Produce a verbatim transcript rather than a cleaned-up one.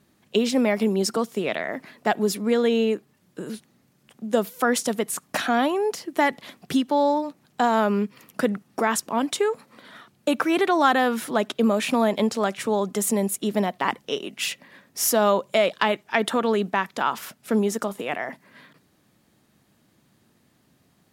Asian American musical theater that was really the first of its kind that people um, could grasp onto. It created a lot of like emotional and intellectual dissonance even at that age. So it, I, I totally backed off from musical theater.